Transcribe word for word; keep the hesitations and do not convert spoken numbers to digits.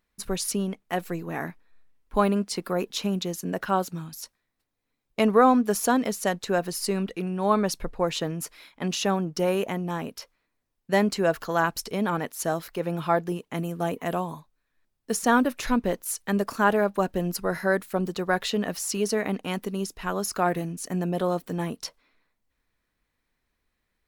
were seen everywhere, pointing to great changes in the cosmos. In Rome, the sun is said to have assumed enormous proportions and shone day and night, then to have collapsed in on itself, giving hardly any light at all. The sound of trumpets and the clatter of weapons were heard from the direction of Caesar and Antony's palace gardens in the middle of the night.